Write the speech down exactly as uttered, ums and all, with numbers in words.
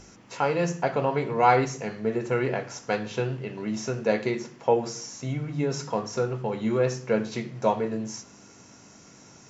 China's economic rise and military expansion in recent decades pose serious concern for U S strategic dominance